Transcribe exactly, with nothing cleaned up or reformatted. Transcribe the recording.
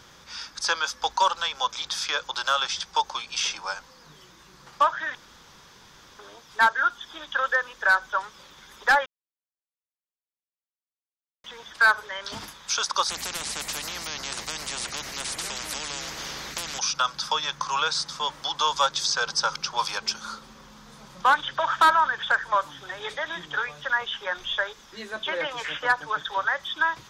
Chcemy w pokornej modlitwie odnaleźć pokój i siłę. Pochyl nad ludzkim trudem i pracą. Daj sprawnymi. Wszystko, co teraz czynimy, niech będzie zgodne z Twą wolą. Pomóż nam Twoje królestwo budować w sercach człowieczych. Bądź pochwalony Wszechmocny, jedyny w Trójcy Najświętszej. Ciebie niech światło słoneczne